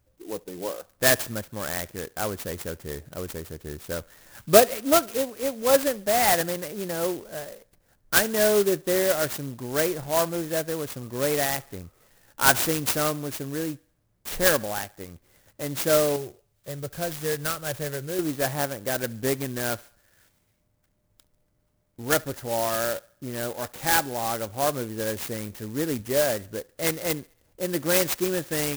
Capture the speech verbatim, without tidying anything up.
what they were. That's much more accurate. I would say so too. I would say so too. So, but look, it it wasn't bad. I mean, you know, uh, I know that there are some great horror movies out there with some great acting. I've seen some with some really terrible acting, and so and because they're not my favorite movies, I haven't got a big enough repertoire, you know, or catalog of horror movies that I've seen to really judge. But and and in the grand scheme of things,